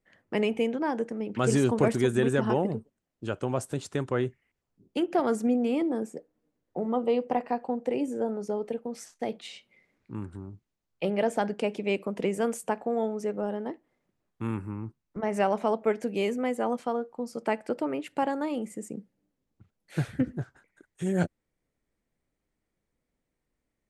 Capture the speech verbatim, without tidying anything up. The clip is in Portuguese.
Mas não entendo nada também, porque Mas eles e o conversam português deles muito é bom? rápido. Já estão bastante tempo aí. Então, as meninas, uma veio pra cá com três anos, a outra com sete. Uhum, É engraçado que a que veio com três anos tá com onze agora, né? uhum. Mas ela fala português, mas ela fala com sotaque totalmente paranaense, assim.